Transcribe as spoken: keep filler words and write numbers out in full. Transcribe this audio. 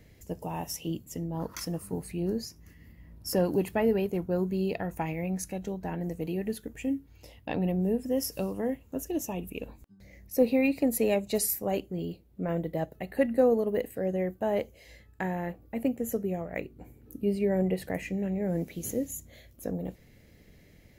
The glass heats and melts in a full fuse. So, which by the way, there will be our firing schedule down in the video description. But I'm going to move this over. Let's get a side view. So here you can see I've just slightly mounted up. I could go a little bit further, but uh, I think this will be all right. Use your own discretion on your own pieces. So I'm going to